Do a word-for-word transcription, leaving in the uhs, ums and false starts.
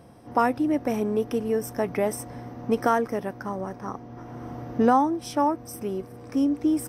Party में पहनने के लिए उसका ड्रेस निकाल कर रखा हुआ था। लॉन्ग शॉर्ट स्लीव कीमती